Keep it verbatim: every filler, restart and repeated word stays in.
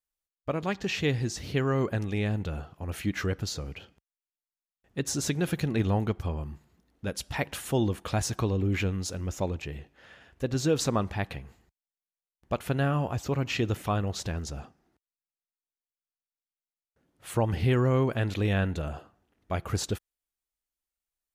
but I'd like to share his Hero and Leander on a future episode. It's a significantly longer poem that's packed full of classical allusions and mythology that deserves some unpacking. But for now, I thought I'd share the final stanza. From Hero and Leander by Christopher